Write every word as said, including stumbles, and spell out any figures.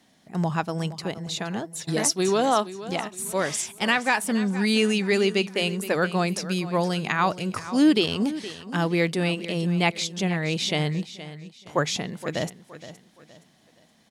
And we'll have a link to it in the show notes. Correct? Yes, we will. Yes, we will. Yes. Of course. And I've got some really, really big things that we're going to be rolling out, including uh, we are doing a next generation portion for this.